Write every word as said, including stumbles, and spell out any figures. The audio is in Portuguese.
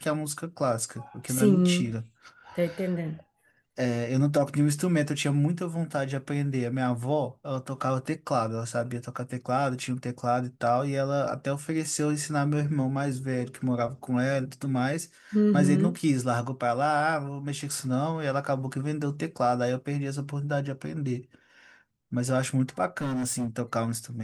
que é a música clássica, o que não é Sim, mentira. tô entendendo. É, eu não toco nenhum instrumento, eu tinha muita vontade de aprender. A minha avó, ela tocava teclado, ela sabia tocar teclado, tinha um teclado e tal, e ela até ofereceu ensinar meu irmão mais velho, que morava com ela e tudo mais, mas ele não Uhum. quis, largou pra lá, ah, vou mexer com isso não, e ela acabou que vendeu o teclado, aí eu perdi essa oportunidade de aprender. Mas eu acho muito bacana, assim, tocar um instrumento.